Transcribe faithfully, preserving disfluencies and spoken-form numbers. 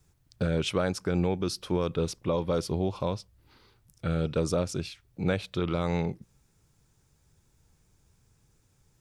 äh, Schweinske Nobistor, das blau-weiße Hochhaus. Äh, da saß ich nächtelang